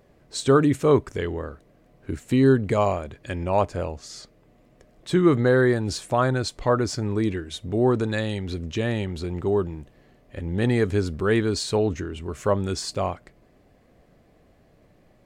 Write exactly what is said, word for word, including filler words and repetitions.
Sturdy folk they were, who feared God and naught else. Two of Marion's finest partisan leaders bore the names of James and Gordon, and many of his bravest soldiers were from this stock.